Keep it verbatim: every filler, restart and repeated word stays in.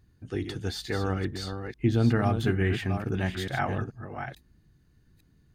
to the steroids. He's under observation for the next hour.